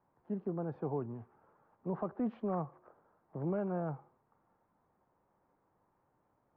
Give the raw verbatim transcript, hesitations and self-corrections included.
Скільки в мене сьогодні? Ну, фактично, в мене